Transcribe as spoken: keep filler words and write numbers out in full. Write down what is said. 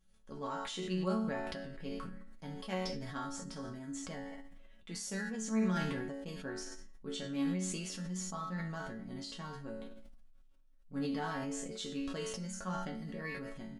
The lock should be well wrapped up in paper and kept in the house until a man's death, to serve as a reminder of the favors which a man receives from his father and mother in his childhood. When he dies, it should be placed in his coffin and buried with him,